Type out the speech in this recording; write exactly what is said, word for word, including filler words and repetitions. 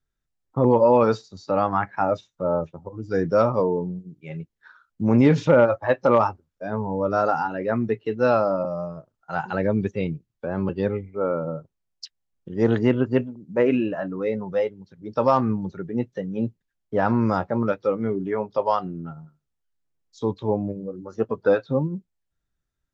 هو اه يس الصراحة معاك حق في في حوار زي ده. هو م- يعني منير في في حتة لوحده، فاهم؟ هو لا لا على جنب كده، على على جنب تاني، فاهم؟ غير غير غير غير باقي الألوان وباقي المطربين. طبعا المطربين التانيين يا عم هكمل احترامي وليهم طبعا، صوتهم والموسيقى بتاعتهم.